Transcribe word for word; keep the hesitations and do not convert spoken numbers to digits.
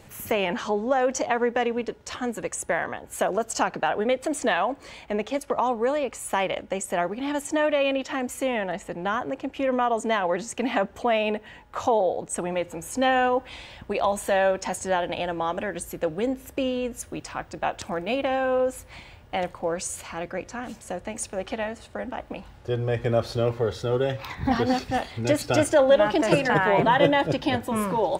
saying hello to everybody. We did tons of experiments, so let's talk about it. We made some snow, and the kids were all really excited. They said, are we gonna have a snow day anytime soon? I said, not in the computer models now. We're just gonna have plain cold. So we made some snow. We also tested out an anemometer to see the wind speeds. We talked about tornadoes, and of course, had a great time. So thanks for the kiddos for inviting me. Didn't make enough snow for a snow day? Not just, enough, just, just a little not container full, not enough to cancel school.